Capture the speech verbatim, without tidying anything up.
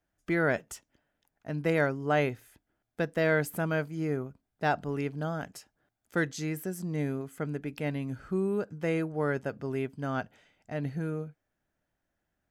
spirit, and they are life. But there are some of you that believe not. For Jesus knew from the beginning who they were that believed not, and who